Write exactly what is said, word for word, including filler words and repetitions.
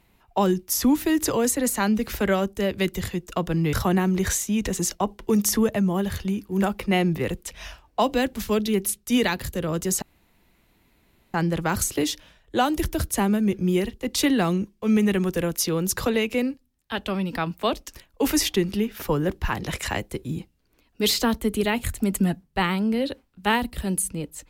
Allzu viel zu unserer Sendung verraten will ich heute aber nicht. Es kann nämlich sein, dass es ab und zu einmal ein bisschen unangenehm wird. Aber bevor du jetzt direkt den Radiosender wechselst, lande ich doch zusammen mit mir, der Jill Lang, und meiner Moderationskollegin Dominik Amport auf ein Stündchen voller Peinlichkeiten ein. Wir starten direkt mit einem Banger. Wer könnte es nicht?